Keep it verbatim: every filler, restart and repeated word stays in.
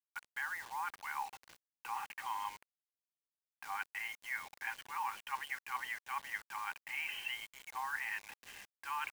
barry rodwell dot com dot a u as well as w w w dot acern dot